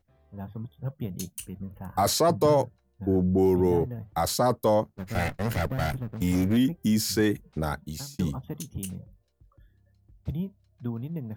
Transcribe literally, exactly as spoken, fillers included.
แล้วสมมติเขาเปลี่ยนอีกเปลี่ยนเป็นสามasatọ ugboro asatọ na nkata iri ise na isiiทีนี้ดูนิดนึง